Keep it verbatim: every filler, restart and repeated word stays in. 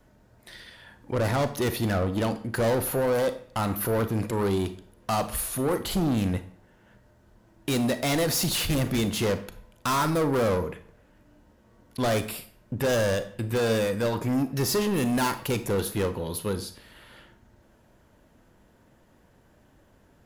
Would have helped if, you know, you don't go for it on fourth and three, up fourteen in the N F C Championship on the road. Like, the the the decision to not kick those field goals was